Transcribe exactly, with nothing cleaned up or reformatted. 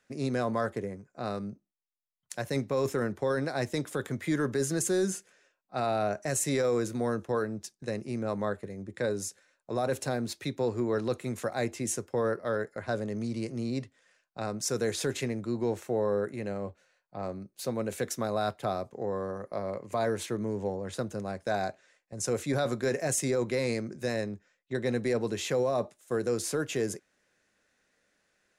email marketing. Um, I think both are important. I think for computer businesses, uh, S E O is more important than email marketing because a lot of times people who are looking for I T support are, are have an immediate need. Um, so they're searching in Google for, you know, um, someone to fix my laptop or uh, virus removal or something like that. And so if you have a good S E O game, then you're going to be able to show up for those searches.